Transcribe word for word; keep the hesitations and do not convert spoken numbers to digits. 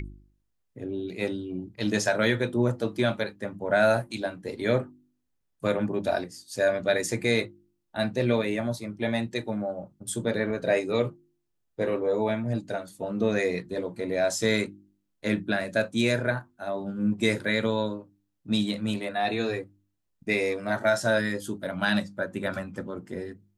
El, el, el desarrollo que tuvo esta última per- temporada y la anterior fueron brutales. O sea, me parece que antes lo veíamos simplemente como un superhéroe traidor, pero luego vemos el trasfondo de, de lo que le hace el planeta Tierra a un guerrero mille- milenario de, de una raza de supermanes prácticamente, porque